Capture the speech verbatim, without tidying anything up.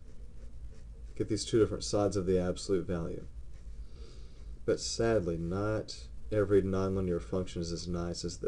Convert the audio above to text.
Get these two different sides of the absolute value. But sadly, not every nonlinear function is as nice as this.